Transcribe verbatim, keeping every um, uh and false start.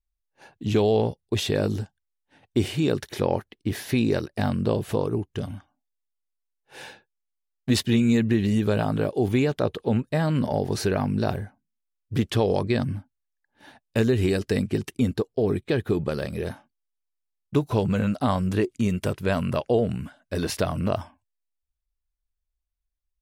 Jag och Kjell är helt klart i fel ända av förorten. Vi springer bredvid varandra och vet att om en av oss ramlar, blir tagen eller helt enkelt inte orkar kubba längre, då kommer den andra inte att vända om eller stanna.